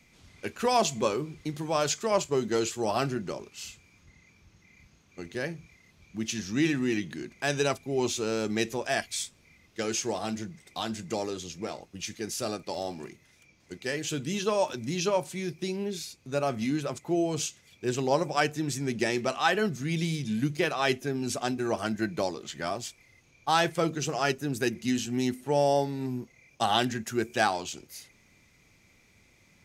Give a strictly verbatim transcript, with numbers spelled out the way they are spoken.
A crossbow, improvised crossbow, goes for one hundred dollars. Okay? Which is really, really good. And then, of course, uh, metal axe goes for one hundred dollars as well, which you can sell at the armory. Okay? So these are, these are a few things that I've used. Of course, there's a lot of items in the game, but I don't really look at items under one hundred dollars, guys. I focus on items that gives me from one hundred to one thousand.